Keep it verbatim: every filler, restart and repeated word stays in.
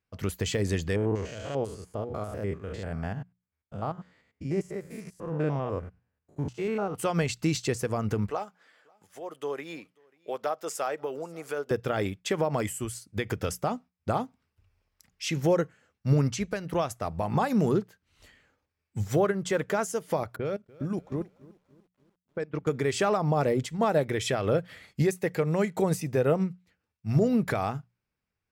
patru sute șaizeci de euro și o să stau la plăcerea mea, da? Este fix problema lor. Cu ceilalți oameni știți ce se va întâmpla? Vor dori odată să aibă un nivel de trai ceva mai sus decât ăsta, da? Și vor munci pentru asta. Ba mai mult, vor încerca să facă lucruri, pentru că greșeala mare aici, marea greșeală, este că noi considerăm munca